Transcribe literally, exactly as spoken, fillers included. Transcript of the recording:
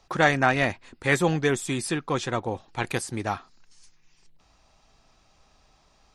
우크라이나에 배송될 수 있을 것이라고 밝혔습니다.